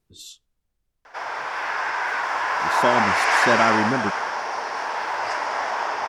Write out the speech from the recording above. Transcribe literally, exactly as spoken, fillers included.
The psalmist said, I remember